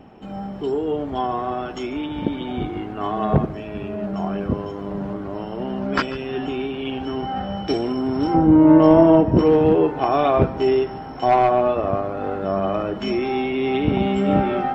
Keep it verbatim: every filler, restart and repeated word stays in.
তোমারি নামে নয়ন মেলিন পুণ্য প্রভাতে আজি